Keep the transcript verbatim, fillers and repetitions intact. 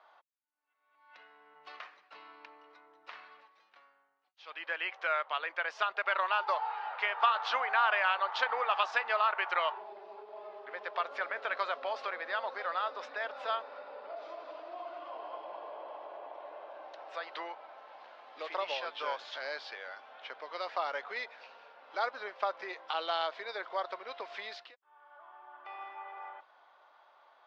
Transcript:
Di De Ligt, palla interessante per Ronaldo che va giù in area, non c'è nulla, fa segno l'arbitro, rimette parzialmente le cose a posto. Rivediamo qui Ronaldo, sterza, Zaidu lo travolge, eh sì, eh. c'è poco da fare qui. L'arbitro infatti alla fine del quarto minuto fischia.